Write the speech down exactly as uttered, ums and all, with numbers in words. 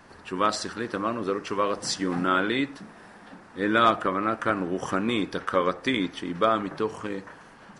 התשובה השכלית, אמרנו, זה לא תשובה רציונלית, אלא הכוונה כאן רוחנית, הכרתית, שהיא באה מתוך